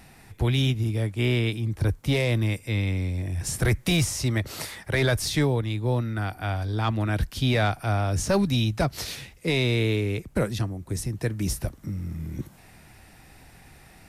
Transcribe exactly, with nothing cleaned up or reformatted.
politica che intrattiene eh, strettissime relazioni con eh, la monarchia eh, saudita, e, però diciamo in questa intervista mh,